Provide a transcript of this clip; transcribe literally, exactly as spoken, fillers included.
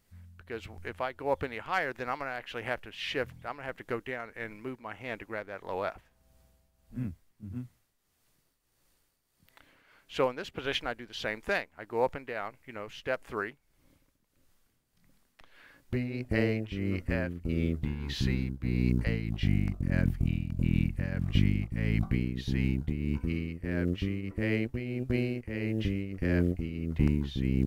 because if I go up any higher, then I'm going to actually have to shift. I'm going to have to go down and move my hand to grab that low F. Mm. Mm-hmm. So in this position, I do the same thing. I go up and down, you know, step three. B, A, G, F, E, D, C, B, A, G, F, E, E, F, G, A, B, C, D, E, F, G, A, B, B, A, G, F, E, D, C,